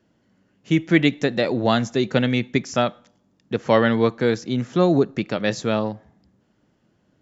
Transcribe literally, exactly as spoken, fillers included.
he predicted that once the economy picks up the foreign workers inflow would pick up as well